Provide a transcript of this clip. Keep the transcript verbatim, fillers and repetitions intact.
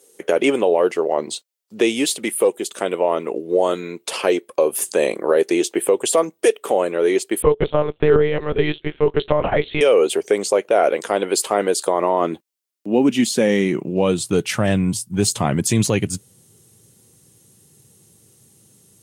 like that, even the larger ones, they used to be focused kind of on one type of thing, right? They used to be focused on Bitcoin, or they used to be focused on Ethereum, or they used to be focused on I C Os or things like that. And kind of as time has gone on. What would you say was the trend this time? It seems like it's